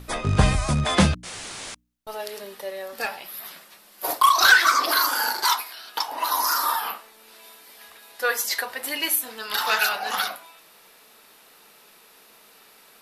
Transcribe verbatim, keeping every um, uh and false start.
Poza interior. Daj. Тосечка, поделись со мной, моя порода.